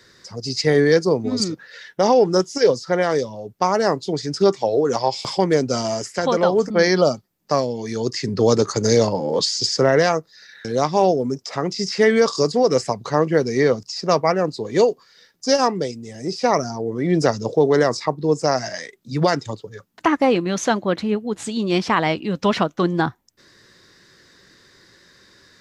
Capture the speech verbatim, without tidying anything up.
长期签约这种模式、嗯、然后我们的自有车辆有八辆重型车头，然后后面的 standalone trailer倒有挺多的，可能有十十来辆，然后我们长期签约合作的 subcontract 也有七到八辆左右，这样每年下来我们运载的货柜量差不多在一万条左右。大概有没有算过这些物资一年下来有多少吨呢？